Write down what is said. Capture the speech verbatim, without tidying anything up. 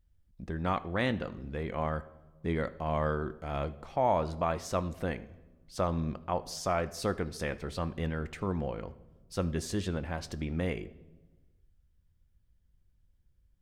They're not random. They are they are, are uh, caused by something, some outside circumstance or some inner turmoil, some decision that has to be made.